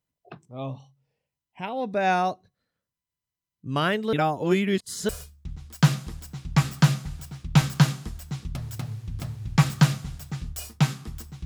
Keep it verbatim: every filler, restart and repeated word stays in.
Oh, how about mindless?